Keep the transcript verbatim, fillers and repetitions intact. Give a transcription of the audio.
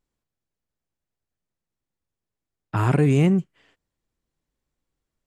Ah, re bien.